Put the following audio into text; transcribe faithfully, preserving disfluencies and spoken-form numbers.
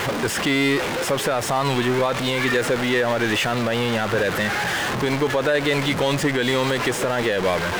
इसकी सबसे आसान वजूहत ये है कि जैसे अभी ये हमारे रिशान भाई हैं यहाँ पे रहते हैं, तो इनको पता है कि इनकी कौन सी गलियों में किस तरह के अहबाब हैं।